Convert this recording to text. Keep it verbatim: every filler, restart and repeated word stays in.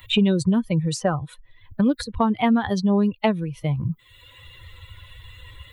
She knows nothing herself, and looks upon Emma as knowing everything.